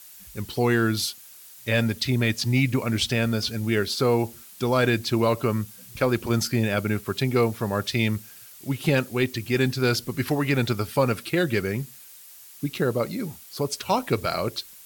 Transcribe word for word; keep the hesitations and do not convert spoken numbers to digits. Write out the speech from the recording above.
employers and the teammates need to understand this. And we are so delighted to welcome Kelly Polinsky and Abhinu Fortingo from our team. We can't wait to get into this. But before we get into the fun of caregiving, we care about you. So let's talk about